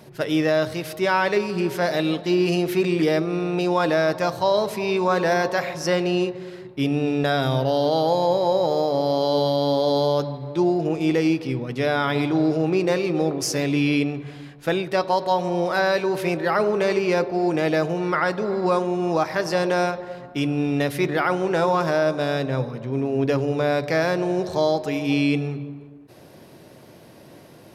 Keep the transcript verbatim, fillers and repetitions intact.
فإذا خفت عليه فألقيه في اليم ولا تخافي ولا تحزني إنا رادوه إليك وجاعلوه من المرسلين فالتقطه آل فرعون ليكون لهم عدوا وحزنا إن فرعون وهامان وجنودهما كانوا خاطئين